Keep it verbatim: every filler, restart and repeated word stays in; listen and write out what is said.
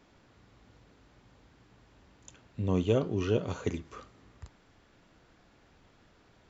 но я уже охрип